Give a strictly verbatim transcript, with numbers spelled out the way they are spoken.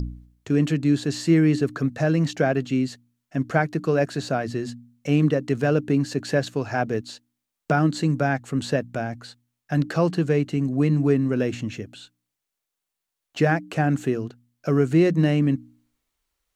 to introduce a series of compelling strategies and practical exercises aimed at developing successful habits, bouncing back from setbacks, and cultivating win-win relationships. Jack Canfield, a revered name in